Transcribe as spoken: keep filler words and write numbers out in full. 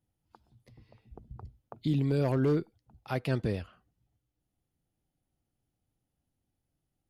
Il meurt le à Quimper.